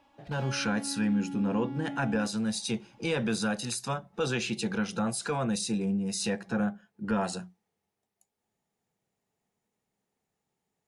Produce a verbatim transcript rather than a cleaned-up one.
нарушать свои международные обязанности и обязательства по защите гражданского населения сектора Газа.